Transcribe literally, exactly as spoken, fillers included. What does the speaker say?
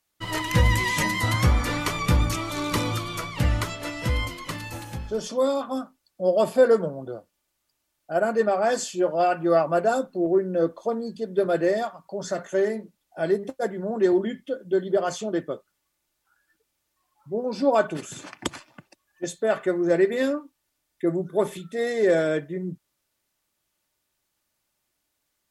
Ce soir, on refait le monde. Alain Desmarais sur Radio Armada pour une chronique hebdomadaire consacrée à l'état du monde et aux luttes de libération des peuples. Bonjour à tous. J'espère que vous allez bien, que vous profitez d'une